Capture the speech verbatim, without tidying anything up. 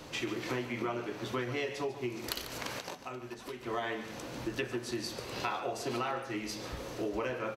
which may be relevant, because we're here talking over this week around the differences uh, or similarities or whatever